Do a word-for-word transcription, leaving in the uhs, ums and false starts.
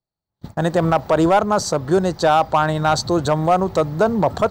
અને તેમના પરિવારના સભ્યોને ચા પાણી નાસ્તો જમવાનું તદ્દન મફત